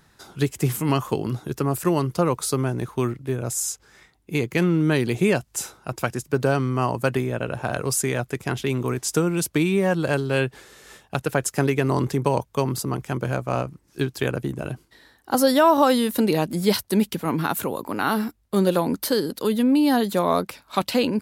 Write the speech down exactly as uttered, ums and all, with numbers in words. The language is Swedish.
riktig information, utan man fråntar också människor deras egen möjlighet att faktiskt bedöma och värdera det här och se att det kanske ingår i ett större spel eller att det faktiskt kan ligga någonting bakom som man kan behöva utreda vidare. Alltså jag har ju funderat jättemycket på de här frågorna under lång tid och ju mer jag har tänkt